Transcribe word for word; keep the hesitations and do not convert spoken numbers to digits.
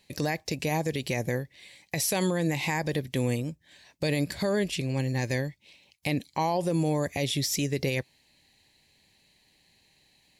neglect to gather together, as some are in the habit of doing, but encouraging one another, and all the more as you see the day approaching.